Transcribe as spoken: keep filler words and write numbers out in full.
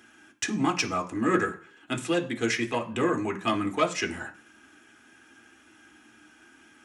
too much about the murder, and fled because she thought Durham would come and question her.